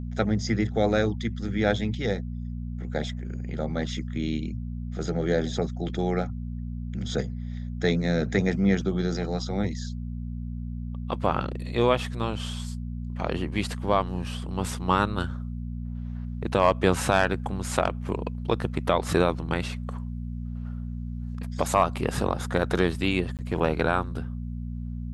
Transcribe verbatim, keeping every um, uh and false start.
também decidir qual é o tipo de viagem que é. Porque acho que ir ao México e fazer uma viagem só de cultura, não sei. Tenho, eh, tenho as minhas dúvidas em relação a isso. Opá, eu acho que nós, pá, visto que vamos uma semana, eu estava a pensar em começar por- pela capital, Cidade do México. Passar lá aqui, sei lá, se calhar três dias, que aquilo é grande.